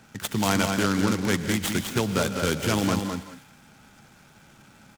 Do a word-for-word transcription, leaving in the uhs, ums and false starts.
Next to mine up there in Winnipeg Beach that killed that uh, gentleman.